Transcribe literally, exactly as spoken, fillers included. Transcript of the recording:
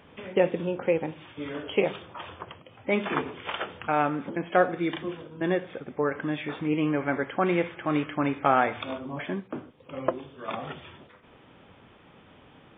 Designee Craven. Here. Chair. Thank you. Um, we're going to start with the approval of minutes of the Board of Commissioners meeting November twentieth, twenty twenty-five. Have a motion? So, Rob.